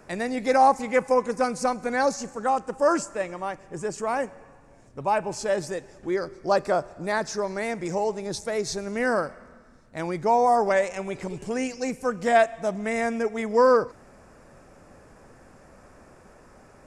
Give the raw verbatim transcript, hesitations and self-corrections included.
And then you get off, you get focused on something else, you forgot the first thing. Am I, is this right? The Bible says that we are like a natural man beholding his face in the mirror. And we go our way and we completely forget the man that we were.